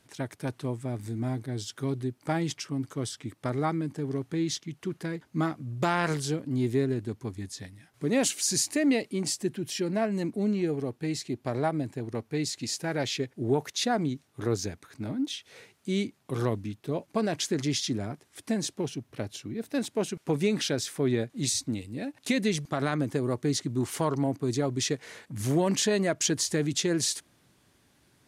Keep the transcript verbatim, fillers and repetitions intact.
traktatowa wymaga zgody państw członkowskich. Parlament Europejski tutaj ma bardzo niewiele do powiedzenia. Ponieważ w systemie instytucjonalnym Unii Europejskiej Parlament Europejski stara się łokciami rozepchnąć i robi to ponad czterdzieści lat, w ten sposób pracuje, w ten sposób powiększa swoje istnienie. Kiedyś Parlament Europejski był formą, powiedziałoby się, włączenia przedstawicielstw